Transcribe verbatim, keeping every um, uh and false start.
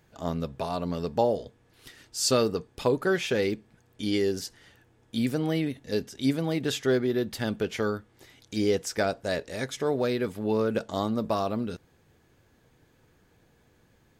on the bottom of the bowl. So the poker shape is evenly, it's evenly distributed temperature. It's got that extra weight of wood on the bottom to